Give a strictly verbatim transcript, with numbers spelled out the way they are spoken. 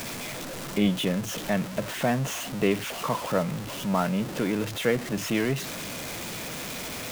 agents and advanced Dave Cockrum money to illustrate the series?